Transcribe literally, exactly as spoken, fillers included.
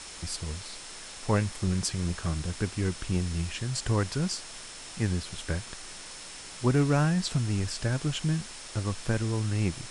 source for influencing the conduct of European nations towards us, in this respect, would arise from the establishment of a federal navy.